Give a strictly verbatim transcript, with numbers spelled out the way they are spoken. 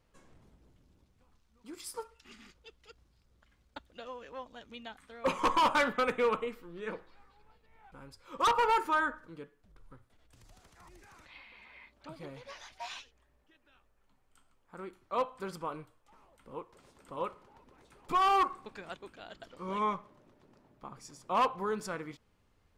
You just look. No, it won't let me not throw. I'm running away from you. Times. Oh, I'm on fire. I'm good. Okay. How do we? Oh, there's a button. Boat. Boat. Boat. Oh god. Oh god. I don't uh, like. Boxes. Oh, we're inside of each.